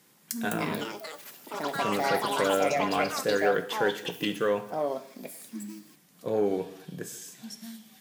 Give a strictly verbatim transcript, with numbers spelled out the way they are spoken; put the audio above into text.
Um, it looks like it's a, a monastery or a church cathedral. Oh, this. Oh, this